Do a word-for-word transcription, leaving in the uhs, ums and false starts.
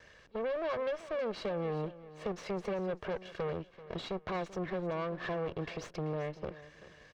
You are not listening, Cherie, said Suzanne reproachfully, as she paused in her long, highly interesting narrative.